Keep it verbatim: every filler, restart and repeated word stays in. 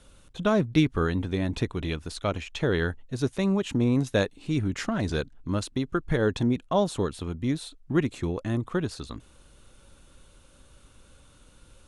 To dive deeper into the antiquity of the Scottish Terrier is a thing which means that he who tries it must be prepared to meet all sorts of abuse, ridicule, and criticism.